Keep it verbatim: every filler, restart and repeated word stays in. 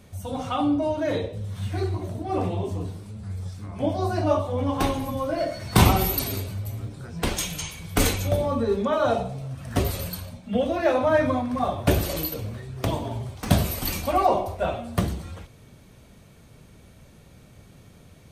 その反動で結構ここまで戻すんですよ。戻せばこの反動でこうでまだ戻り甘いまんまこれを